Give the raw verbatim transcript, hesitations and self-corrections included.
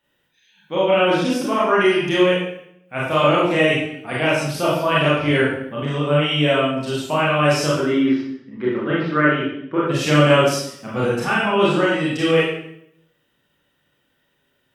But when I was just about ready to do it, I thought, okay, I got some stuff lined up here. Let me let me um, just finalize some of these and get the links ready, put in the show notes. And by the time I was ready to do it,